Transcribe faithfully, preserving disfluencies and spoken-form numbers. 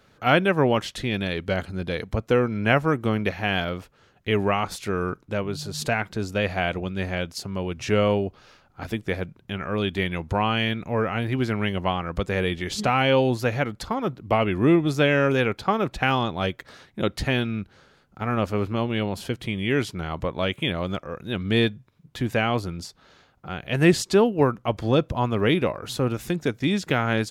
I never watched T N A back in the day, but they're never going to have a roster that was as stacked as they had when they had Samoa Joe. I think they had an early Daniel Bryan, or I mean, he was in Ring of Honor, but they had A J Styles. They had a ton of, Bobby Roode was there. They had a ton of talent, like, you know, ten, I don't know if it was maybe almost fifteen years now, but like, you know, in the you know, mid two thousands. Uh, and they still were a blip on the radar. So to think that these guys